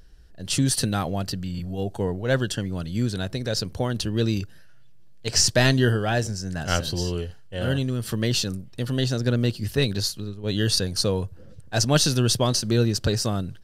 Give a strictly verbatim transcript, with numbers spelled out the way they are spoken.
and choose to not want to be woke or whatever term you want to use. And I think that's important to really expand your horizons in that Absolutely. sense. Yeah. Learning new information, information that's going to make you think, just what you're saying. So as much as the responsibility is placed on